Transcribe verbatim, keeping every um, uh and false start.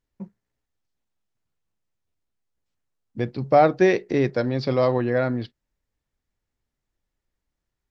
De tu parte, eh, también se lo hago llegar a mis